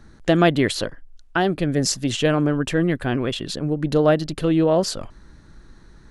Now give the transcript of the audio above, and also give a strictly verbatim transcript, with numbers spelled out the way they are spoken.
Then, my dear sir, I am convinced that these gentlemen return your kind wishes, and will be delighted to kill you also.